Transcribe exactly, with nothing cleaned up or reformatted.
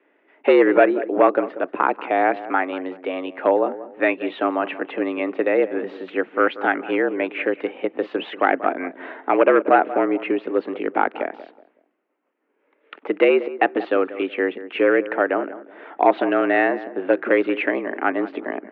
Hey everybody, welcome to the podcast. My name is Danny Cola. Thank you so much for tuning in today. If this is your first time here, make sure to hit the subscribe button on whatever platform you choose to listen to your podcast. Today's episode features Jared Cardona, also known as The Crazy Trainer on Instagram.